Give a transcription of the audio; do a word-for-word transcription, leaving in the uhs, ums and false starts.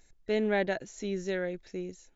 Bin read at C zero, please.